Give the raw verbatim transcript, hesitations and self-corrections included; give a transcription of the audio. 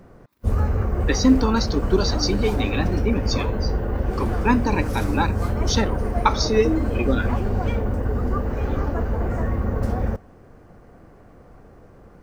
Presenta una estructura sencilla y de grandes dimensiones, con planta rectangular, crucero, ábside poligonal.